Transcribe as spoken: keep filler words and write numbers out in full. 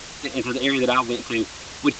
and for the area that I went to, would